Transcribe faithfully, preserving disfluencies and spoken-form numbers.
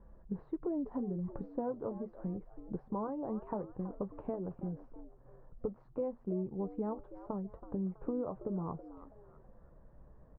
The superintendent preserved on his face the smile and character of carelessness, but scarcely was he out of sight than he threw off the mask.